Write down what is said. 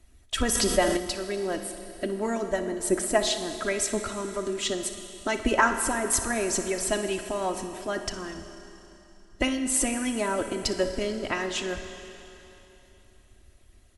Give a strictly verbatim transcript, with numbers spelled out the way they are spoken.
twisted them into ringlets, and whirled them in a succession of graceful convolutions, like the outside sprays of Yosemite Falls in flood time. Then, sailing out into the thin azure